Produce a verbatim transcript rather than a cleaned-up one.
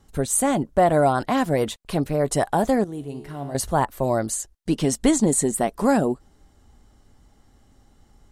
percent better on average compared to other leading commerce platforms. Because businesses that grow